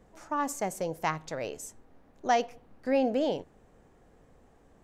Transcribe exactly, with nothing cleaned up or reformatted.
processing factories, like green beans.